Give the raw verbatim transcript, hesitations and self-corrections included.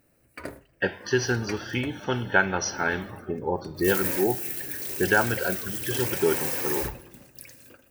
Äbtissin Sophie von Gandersheim den Ort Derenburg, der damit an politischer Bedeutung verlor.